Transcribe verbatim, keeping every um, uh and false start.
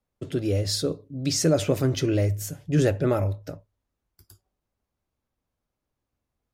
Sotto di esso visse la sua fanciullezza, Giuseppe Marotta.